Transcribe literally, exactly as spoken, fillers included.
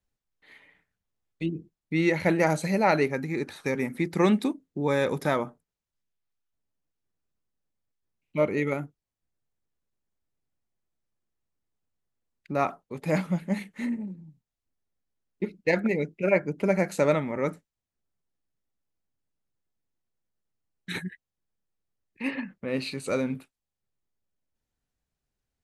في في خلي هسهلها عليك، هديك اختيارين، في تورونتو واوتاوا. اختار ايه بقى؟ لا، اوتاوا. يا ابني قلت لك قلت لك هكسب انا المره دي. ماشي، اسال انت.